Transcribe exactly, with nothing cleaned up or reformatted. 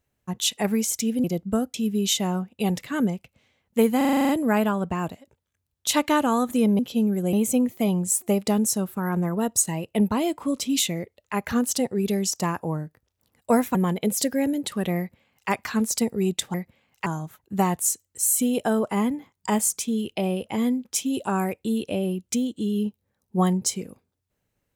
watch every Stephen King book, T V show, and comic, they then write all about it. Check out all of the amazing, amazing things they've done so far on their website and buy a cool t-shirt at constant readers dot org. Or find them on Instagram and Twitter at constant read twelve. That's C O N S T A N T R E A D E one two.